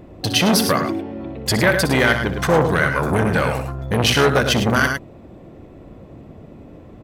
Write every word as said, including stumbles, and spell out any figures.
to choose from. To get to the Active Programmer window, ensure that you max